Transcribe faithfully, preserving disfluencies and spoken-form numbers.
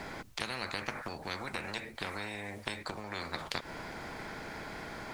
Cái đó là cái bắt buộc và quyết định nhất cho cái cái con đường học tập.